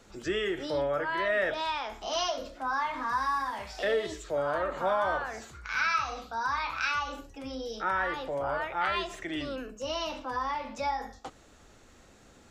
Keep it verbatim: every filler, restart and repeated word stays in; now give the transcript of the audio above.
G for grapes. H for horse. H for horse. I for ice cream. I for ice cream. J for jug.